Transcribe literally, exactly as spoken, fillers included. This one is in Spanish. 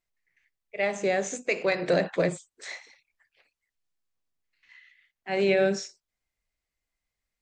Gracias, te cuento después. Adiós.